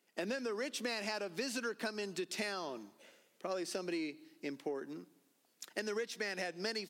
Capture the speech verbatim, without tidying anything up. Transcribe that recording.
And then the rich man had a visitor come into town, probably somebody important. And the rich man had many